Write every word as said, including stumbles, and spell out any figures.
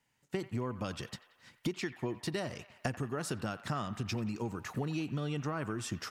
fit your budget. Get your quote today at Progressive dot com to join the over twenty-eight million drivers who